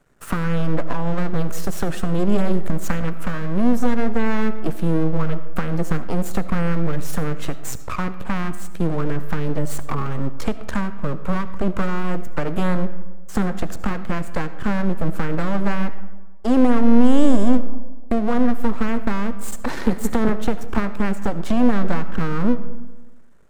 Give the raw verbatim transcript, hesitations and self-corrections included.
find all our links to social media. You can sign up for our newsletter there. If you want to find us on Instagram, we're Solar Chicks Podcast. If you want to find us on TikTok, we're Broccoli Broads. But again, solar chicks podcast dot com. You can find all of that. Email me your wonderful high thoughts at stoner chicks podcast at gmail dot com.